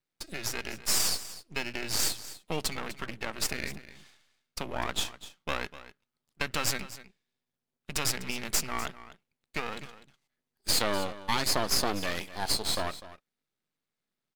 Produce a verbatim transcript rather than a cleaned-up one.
is that it's that it is ultimately pretty devastating to watch, but that doesn't it doesn't mean it's not good. So I saw it Sunday, also saw it